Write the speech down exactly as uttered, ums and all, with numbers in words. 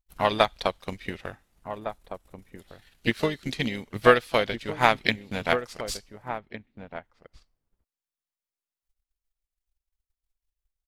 our laptop computer. Our laptop computer. Before you continue, verify that you have internet access. Verify that you have internet access.